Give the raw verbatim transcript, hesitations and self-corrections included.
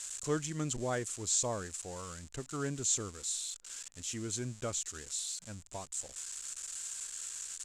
clergyman's wife was sorry for her and took her into service, and she was industrious and thoughtful.